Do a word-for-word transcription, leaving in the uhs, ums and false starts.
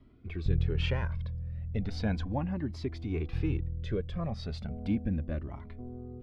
enters into a shaft and descends one hundred sixty-eight feet to a tunnel system deep in the bedrock.